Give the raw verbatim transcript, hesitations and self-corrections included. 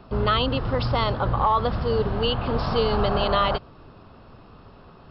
ninety percent of all the food we consume in the United States